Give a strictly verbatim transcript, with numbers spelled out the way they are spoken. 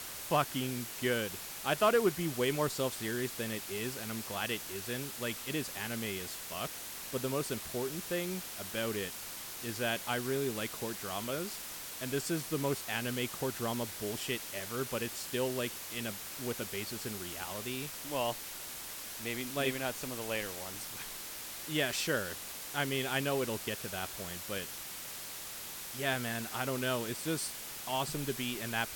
fucking good. I thought it would be way more self-serious than it is, and I'm glad it isn't. Like, it is anime as fuck, but the most important thing about it is that I really like court dramas, and this is the most anime court drama bullshit ever, but it's still, like, in a with a basis in reality. Well, maybe, like, maybe not some of the later ones. Yeah, sure. I mean, I know it'll get to that point, but yeah, man, I don't know. It's just awesome to be in that